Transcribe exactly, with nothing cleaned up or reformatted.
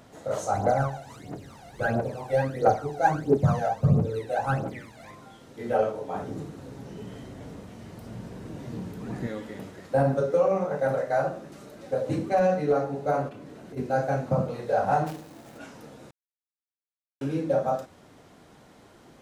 tersangka dan kemudian dilakukan upaya penggeledahan di dalam rumah itu. Oke, oke. Dan betul rekan-rekan, ketika dilakukan tindakan penggeledahan ini dapat